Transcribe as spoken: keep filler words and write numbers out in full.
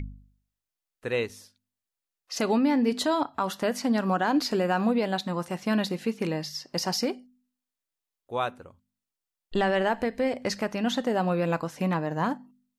Tres. Según me han dicho, a usted, señor Morán, se le dan muy bien las negociaciones difíciles. ¿Es así? Cuatro. La verdad, Pepe, es que a ti no se te da muy bien la cocina, ¿verdad?